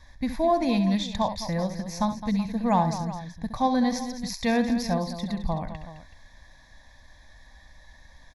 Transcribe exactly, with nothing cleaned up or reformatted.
Before the English topsails had sunk beneath the horizon, the colonists bestirred themselves to depart.